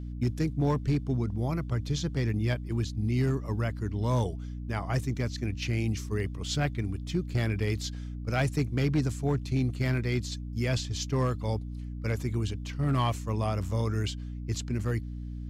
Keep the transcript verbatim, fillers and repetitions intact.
you'd think more people would want to participate, and yet it was near a record low. Now, I think that's going to change for April second with two candidates, but I think maybe the fourteen candidates, yes, historical, but I think it was a turnoff for a lot of voters. It's been a very